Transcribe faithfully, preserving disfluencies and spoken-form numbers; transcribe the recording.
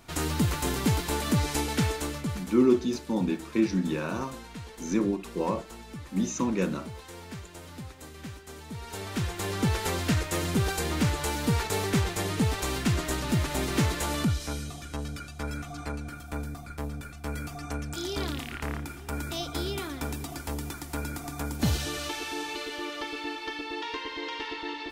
deux lotissement des Prés Julliard, zéro trois huit cents Ghana.